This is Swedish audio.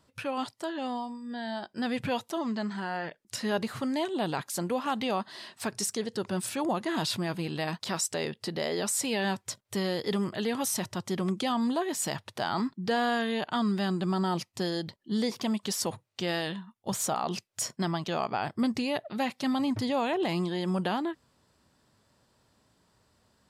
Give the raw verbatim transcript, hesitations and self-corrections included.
Pratar om, när vi pratar om den här traditionella laxen, då hade jag faktiskt skrivit upp en fråga här som jag ville kasta ut till dig. Jag ser att det, i de, eller jag har sett att i de gamla recepten, där använder man alltid lika mycket socker och salt när man gravar. Men det verkar man inte göra längre i moderna.